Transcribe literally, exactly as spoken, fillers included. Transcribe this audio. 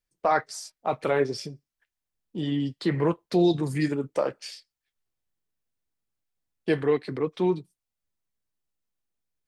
táxi atrás, assim, e quebrou todo o vidro do táxi. Quebrou, quebrou tudo.